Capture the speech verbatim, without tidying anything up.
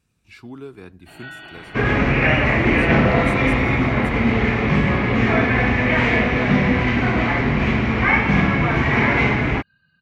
Die Schule werden die Fünftklässler.